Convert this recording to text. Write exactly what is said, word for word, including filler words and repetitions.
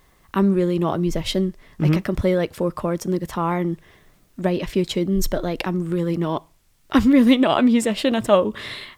I'm really not a musician. Like mm-hmm. I can play like four chords on the guitar and write a few tunes, but like I'm really not I'm really not a musician at all.